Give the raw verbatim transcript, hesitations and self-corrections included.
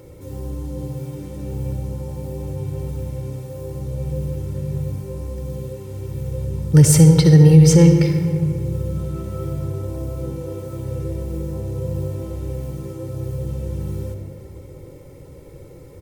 Listen to the music.